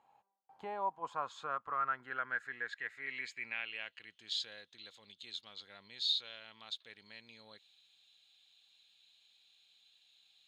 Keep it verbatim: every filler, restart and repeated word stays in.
Και όπως σας προαναγγείλαμε φίλες και φίλοι, στην άλλη άκρη της ε, τηλεφωνικής μας γραμμής ε, μας περιμένει ο